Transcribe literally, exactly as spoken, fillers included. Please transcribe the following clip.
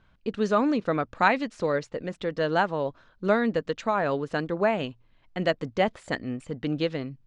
It was only from a private source that Mister de Leval learned that the trial was underway and that the death sentence had been given.